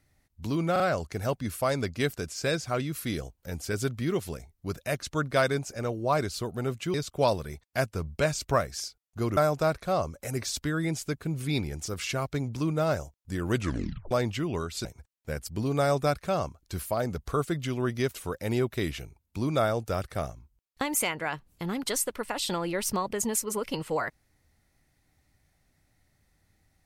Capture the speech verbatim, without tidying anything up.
Blue Nile can help you find the gift that says how you feel and says it beautifully, with expert guidance and a wide assortment of jewelry quality at the best price. Go to Nile dot com and experience the convenience of shopping Blue Nile, the original line jeweler. That's Blue Nile dot com to find the perfect jewelry gift for any occasion. Blue Nile dot com. I'm Sandra, and I'm just the professional your small business was looking for.